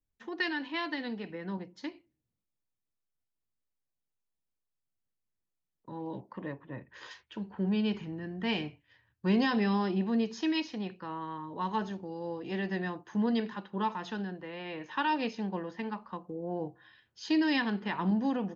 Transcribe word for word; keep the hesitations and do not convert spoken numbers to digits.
초대는 해야 되는 게 매너겠지? 어, 그래, 그래. 좀 고민이 됐는데, 왜냐면 이분이 치매시니까 와가지고, 예를 들면 부모님 다 돌아가셨는데, 살아계신 걸로 생각하고, 시누이한테 안부를